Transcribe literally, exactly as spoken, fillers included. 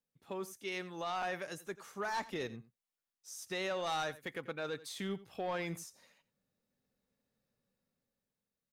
post-game live as the Kraken stay alive, pick up another two points.